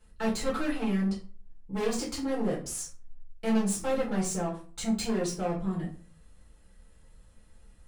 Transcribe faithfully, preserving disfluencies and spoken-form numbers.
I took her hand, raised it to my lips, and in spite of myself, two tears fell upon it.